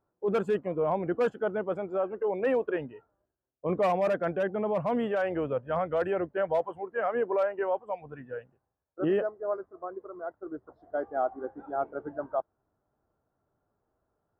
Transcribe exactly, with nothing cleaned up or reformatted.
उधर से क्यों? तो हम रिक्वेस्ट करते हैं पैसेंजर साहब कि वो नहीं उतरेंगे, उनका हमारा कॉन्टैक्ट नंबर, हम ही जाएंगे उधर जहाँ गाड़ियाँ रुकते हैं, वापस मुड़ते हैं, हम ही बुलाएंगे वापस, हम उधर ही जाएंगे। ये जाम के हवाले से बांदीपुरा में अक्सर भी सब शिकायतें आती रहती है, यहाँ ट्रैफिक जाम का